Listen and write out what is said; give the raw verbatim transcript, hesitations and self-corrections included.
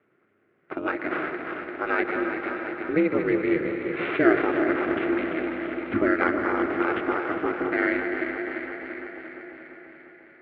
I like it, and I can leave a review, share it on Twitter dot com slash Marco Fontanari.